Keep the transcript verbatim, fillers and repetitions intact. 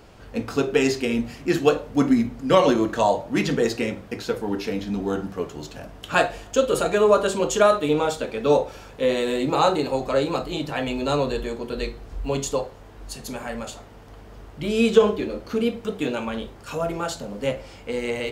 And clip-based game is what would we normally would call region-based game, except for we're changing the word in Pro Tools ten. はい、ちょっと先ほど私もちらっと言いましたけど、えー、今アンディの方から今いいタイミングなのでということでもう一度説明入りました。リージョンっていうのがクリップっていう名前に変わりましたので、えー